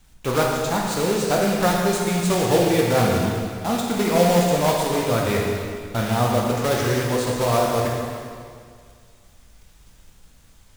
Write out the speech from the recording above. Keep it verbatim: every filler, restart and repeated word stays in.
Direct taxes had in practice been so wholly abandoned as to be almost an obsolete idea, and now that the Treasury was supplied by the